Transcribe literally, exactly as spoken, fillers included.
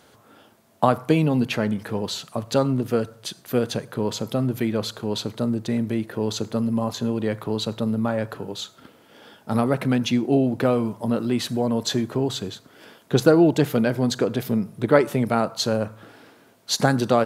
I've been on the training course, I've done the Vert Vertec course, I've done the V DOS course, I've done the D and B course, I've done the Martin Audio course, I've done the Mayer course. And I recommend you all go on at least one or two courses, because they're all different, everyone's got different... The great thing about uh, standardised